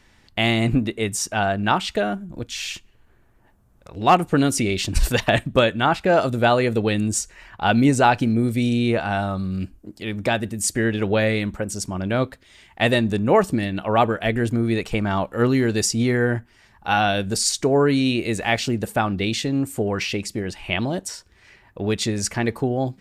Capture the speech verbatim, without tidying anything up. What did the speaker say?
And it's uh, Nashka, which a lot of pronunciations of that, but Nashka of the Valley of the Winds, a Miyazaki movie, um, the guy that did Spirited Away and Princess Mononoke. And then The Northman, a Robert Eggers movie that came out earlier this year. Uh, the story is actually the foundation for Shakespeare's Hamlet, which is kind of cool.